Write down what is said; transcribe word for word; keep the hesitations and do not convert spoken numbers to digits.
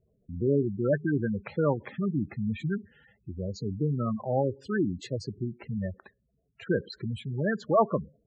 board of directors and a Carroll County commissioner. He's also been on all three Chesapeake Connect trips. Commissioner Lance, welcome.